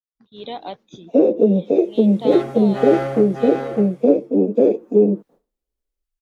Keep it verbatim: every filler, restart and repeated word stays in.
aramubwira ati mwitangaze